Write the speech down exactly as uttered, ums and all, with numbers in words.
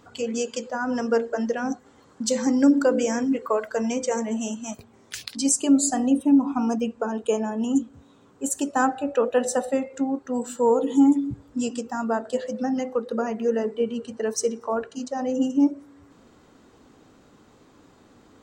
के लिए किताब नंबर पंद्रह जहन्नुम का बयान रिकॉर्ड करने जा रहे हैं, जिसके मुसन्निफ़ हैं मोहम्मद इकबाल कैलानी। इस किताब के टोटल सफ़े दो सौ चौबीस हैं। ये किताब आपके खिदमत में कुर्तुबा ऑडियो लाइब्रेरी की तरफ से रिकॉर्ड की जा रही है।